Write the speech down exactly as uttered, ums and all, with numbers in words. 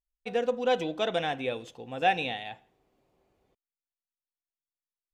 इधर तो पूरा जोकर बना दिया उसको, मज़ा नहीं आया।